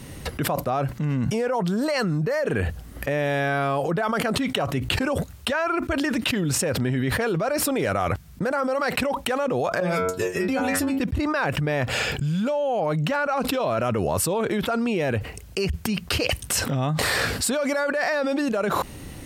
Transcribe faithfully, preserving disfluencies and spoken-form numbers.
Du fattar. Mm. I en rad länder. Eh, och där man kan tycka att det krockar på ett lite kul sätt med hur vi själva resonerar. Men det här med de här krockarna då, eh, det har liksom inte primärt med lagar att göra då alltså, utan mer etikett. Ja. Så jag grävde även vidare